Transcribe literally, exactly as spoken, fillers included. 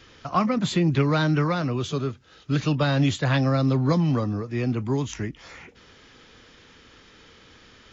I remember seeing Duran Duran, who was sort of little band, used to hang around the Rum Runner at the end of Broad Street.